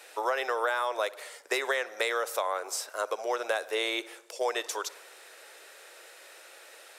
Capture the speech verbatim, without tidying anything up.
running around like they ran marathons, uh, but more than that, they pointed towards